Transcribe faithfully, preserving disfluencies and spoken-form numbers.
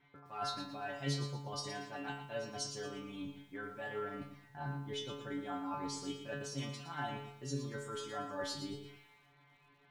class went by. High school football stands for that. That doesn't necessarily mean you're a veteran. Um, you're still pretty young, obviously, but at the same time, this isn't your first year on varsity.